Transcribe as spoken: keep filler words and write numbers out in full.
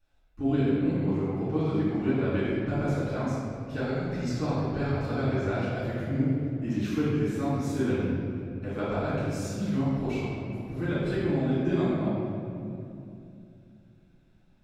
Pour y répondre, je vous propose de découvrir la B D Papa Sapiens, qui raconte l'histoire des pères à travers les âges avec l'humour et les chouettes dessins de Séverine. Elle va paraître le six juin prochain. Vous pouvez la précommander dès maintenant.